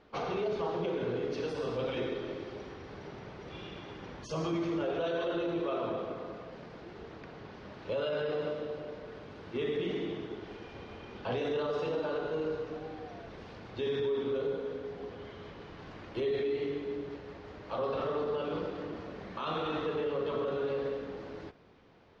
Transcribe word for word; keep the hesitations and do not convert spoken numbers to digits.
ആത്മീയ സാമൂഹ്യങ്ങളിൽ ചില സന്ദർഭങ്ങളിൽ സംഭവിക്കുന്ന എല്ലാവരുടെ വിഭാഗമാണ്. ഏതായാലും എ പി അടിയന്തരാവസ്ഥയുടെ കാലത്ത് ജയിലിൽ പോയിട്ടുണ്ട്. എ പി അറുപത്തിരണ്ട് അറുപത്തിനാലും ആ നിലയിൽ തന്നെ ഒറ്റപ്പെടലിന്